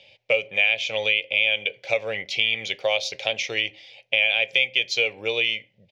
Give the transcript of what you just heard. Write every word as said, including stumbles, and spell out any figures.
both nationally and covering teams across the country. And I think it's a really